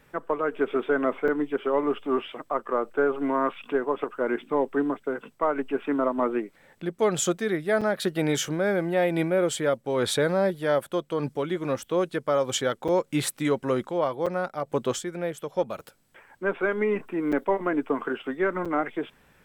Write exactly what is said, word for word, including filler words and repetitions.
Πολλά και σε σένα, Θέμη, και σε όλους τους ακροατές μας, και εγώ σε ευχαριστώ που είμαστε πάλι και σήμερα μαζί. Λοιπόν, Σωτήρη, για να ξεκινήσουμε με μια ενημέρωση από εσένα για αυτό τον πολύ γνωστό και παραδοσιακό ιστιοπλοϊκό αγώνα από το Σίδνεϊ στο Χόμπαρτ. Ναι, Θέμη, την επόμενη των Χριστουγέννων άρχισε